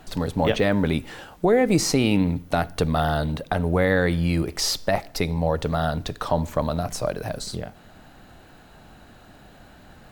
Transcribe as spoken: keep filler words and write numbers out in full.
customers more yep. generally. Where have you seen that demand, and where are you expecting more demand to come from on that side of the house? Yeah.